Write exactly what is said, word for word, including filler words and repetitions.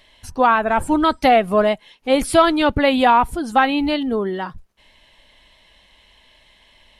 La squadra fu notevole e il sogno play-off svanì nel nulla.